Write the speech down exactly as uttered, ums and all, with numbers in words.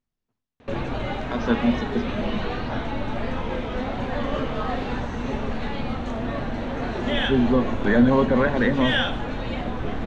حاسس نفسك تسمع. بالظبط، يعني هو كان رايح على ايه؟